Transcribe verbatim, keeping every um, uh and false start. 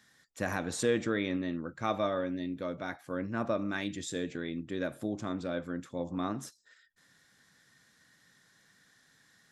to have a surgery and then recover and then go back for another major surgery and do that four times over in twelve months.